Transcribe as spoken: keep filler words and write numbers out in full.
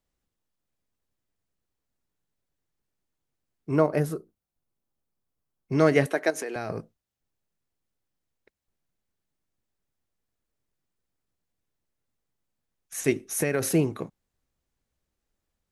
No, eso, no, ya está cancelado. Sí, cero cinco.